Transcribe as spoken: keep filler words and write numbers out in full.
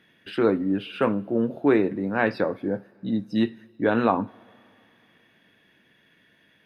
设于圣公会灵爱小学以及元朗